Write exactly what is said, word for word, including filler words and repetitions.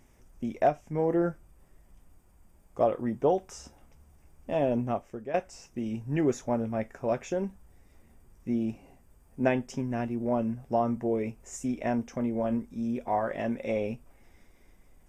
the F motor, got it rebuilt, and not forget the newest one in my collection, the nineteen ninety-one Lawnboy C M twenty-one E R M A.